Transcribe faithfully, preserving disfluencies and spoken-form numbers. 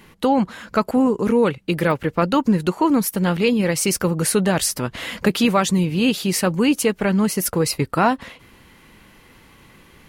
том, какую роль играл преподобный в духовном становлении российского государства, какие важные вехи и события проносит сквозь века